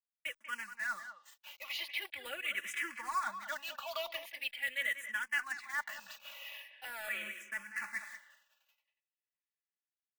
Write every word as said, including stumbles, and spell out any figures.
It wouldn't have felt. It was just too bloated. It was too long. We don't need cold opens to be ten minutes. Not that much happened. Um, Wait, seven covers.